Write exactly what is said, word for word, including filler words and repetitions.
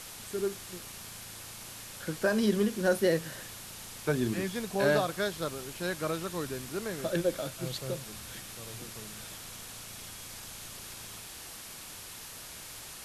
kırk tane yirmilik mi nasıl yani? Benzini koydu evet. Arkadaşlar. Şeye garaja koydu Emzi değil mi Emzi? Aynen kalkmış. Evet, evet. Garaja koydu.